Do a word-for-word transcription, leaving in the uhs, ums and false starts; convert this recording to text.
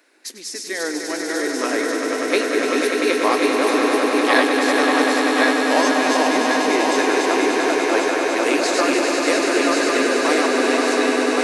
Makes me sit there and wonder, like, hey, you know, used to be a Bobby Miller, and all of these kids that are coming out, like, they started together, they started